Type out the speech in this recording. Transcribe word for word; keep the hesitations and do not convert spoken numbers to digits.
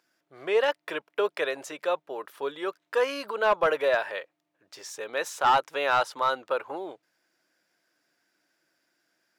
मेरा crypto currency का portfolio कई गुना बढ़ गया है, जिससे मैं सातवें आसमान पर हूँ।